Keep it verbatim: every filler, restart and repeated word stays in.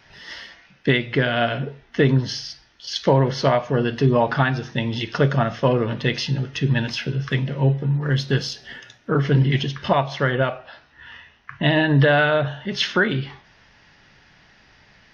big uh, things, photo software that do all kinds of things. You click on a photo and it takes, you know, two minutes for the thing to open, whereas this Urfanview just pops right up, and uh, it's free.